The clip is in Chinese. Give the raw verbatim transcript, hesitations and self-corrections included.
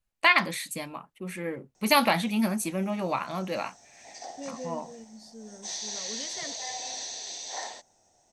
大的时间嘛，就是不像短视频可能几分钟就完了，对吧？对然后。对对，是的，是的，我觉得现在